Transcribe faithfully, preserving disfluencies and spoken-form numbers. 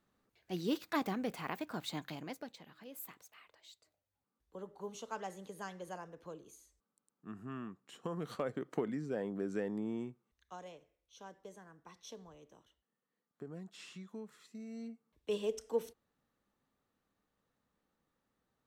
و یک قدم به طرف کاپشن قرمز با چراغ‌های سبز برداشت. برو گم شو قبل از اینکه زنگ بزنم به پلیس. اهم تو میخوای به پلیس زنگ بزنی؟ آره شاید بزنم بچه مایه‌دار. به من چی گفتی؟ بهت گفت